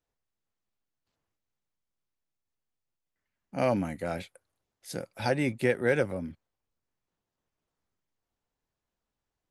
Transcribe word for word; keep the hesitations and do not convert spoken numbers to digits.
Oh my gosh. So how do you get rid of them?